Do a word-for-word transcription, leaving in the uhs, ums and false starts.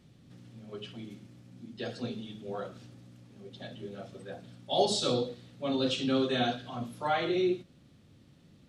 you know, which we, we definitely need more of. You know, we can't do enough of that. Also, I want to let you know that on Friday,